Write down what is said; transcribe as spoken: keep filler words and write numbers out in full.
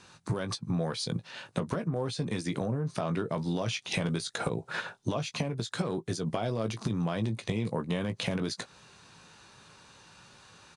Brent Morrison. Now, Brent Morrison is the owner and founder of Lush Cannabis Co. Lush Cannabis Co. is a biologically minded Canadian organic cannabis company